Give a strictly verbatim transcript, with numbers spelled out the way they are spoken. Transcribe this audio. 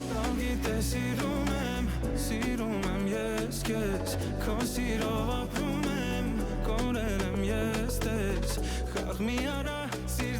Tam gite sirrum եմ, sirrum եմ ես քեզ, քո սիրով ապրում եմ, կորել եմ ես տես, խաղ մի արա, սիրտ